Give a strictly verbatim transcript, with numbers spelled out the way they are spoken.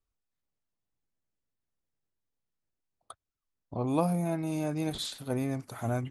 والله يعني ادينا شغالين امتحانات